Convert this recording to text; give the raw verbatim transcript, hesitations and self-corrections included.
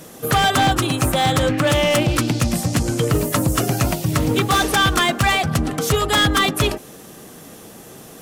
Follow me, celebrate. You butter my bread, sugar my tea.